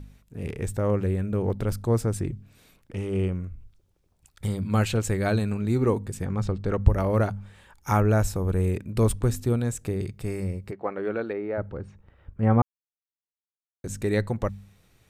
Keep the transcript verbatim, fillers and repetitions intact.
eh, he estado leyendo otras cosas y eh, eh, Marshall Segal en un libro que se llama Soltero por Ahora habla sobre dos cuestiones que, que, que cuando yo las leía pues me llamaba, pues quería compartir